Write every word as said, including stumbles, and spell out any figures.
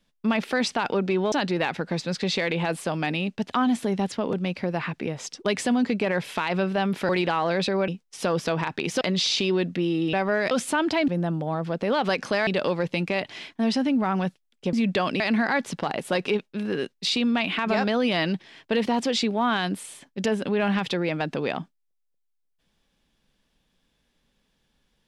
my first thought would be, well, let's not do that for Christmas because she already has so many. But honestly, that's what would make her the happiest. Like someone could get her five of them for forty dollars or what. So, so happy. So, and she would be whatever. So sometimes giving them more of what they love. Like Claire, need to overthink it. And there's nothing wrong with gifts you don't need in her art supplies. Like if the, she might have yep. a million, but if that's what she wants, it doesn't, we don't have to reinvent the wheel.